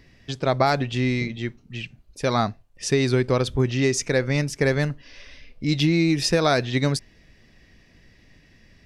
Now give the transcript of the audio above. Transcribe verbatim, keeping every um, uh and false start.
de trabalho de, de, de, sei lá, seis, oito horas por dia, escrevendo, escrevendo, e de, sei lá, de, digamos,